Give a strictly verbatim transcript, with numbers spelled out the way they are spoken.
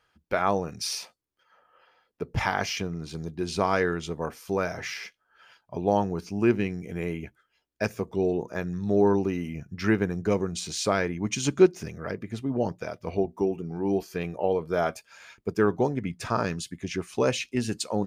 balance the passions and the desires of our flesh, along with living in a ethical and morally driven and governed society, which is a good thing, right? Because we want that, the whole golden rule thing, all of that. But there are going to be times, because your flesh is its own